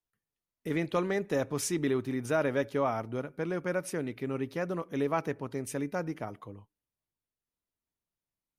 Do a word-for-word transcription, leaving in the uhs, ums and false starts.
Eventualmente è possibile utilizzare vecchio hardware per le operazioni che non richiedono elevate potenzialità di calcolo.